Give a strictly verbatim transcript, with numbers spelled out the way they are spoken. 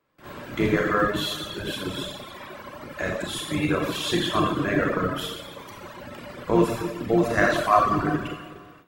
gigahertz. This is at the speed of six hundred megahertz. Both both has five hundred